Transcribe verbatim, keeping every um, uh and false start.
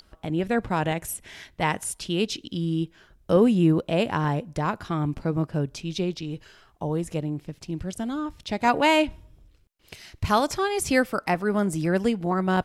any of their products. That's T H E O U A I dot com, promo code T J G, always getting fifteen percent off. Check out Way. Peloton is here for everyone's yearly warm-up